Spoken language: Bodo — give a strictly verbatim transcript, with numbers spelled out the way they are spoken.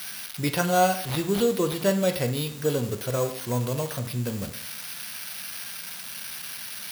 बिथाङा जिगुजौ द'जिदाइन मायथाइनि गोलोम बोथोराव लन्दनाव थांफिनदोंमोन।